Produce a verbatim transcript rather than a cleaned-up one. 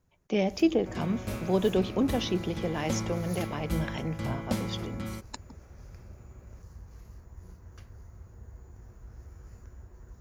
Der Titelkampf wurde durch unterschiedliche Leistungen der beiden Rennfahrer bestimmt.